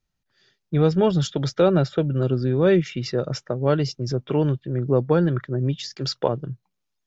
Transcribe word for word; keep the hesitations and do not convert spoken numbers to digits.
Невозможно, чтобы страны, особенно развивающиеся, оставались незатронутыми глобальным экономическим спадом.